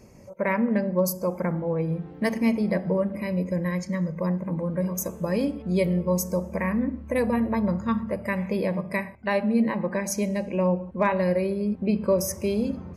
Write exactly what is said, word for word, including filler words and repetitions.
Pram និង Vostok ប្រាំមួយ នៅថ្ងៃទី ដប់បួន ខែមិថុនា ឆ្នាំ một nghìn chín trăm sáu mươi ba យាន Vostok ប្រាំ ត្រូវបានបាញ់បង្ហោះទៅកាន់ទីអវកាសដោយមានអវកាសយានិកលោក Valery Vygotsky